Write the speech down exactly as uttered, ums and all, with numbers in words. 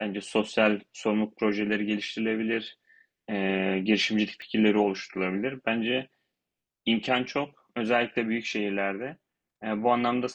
bence sosyal sorumluluk projeleri geliştirilebilir, e, girişimcilik fikirleri oluşturulabilir. Bence imkan çok, özellikle büyük şehirlerde. E, bu anlamda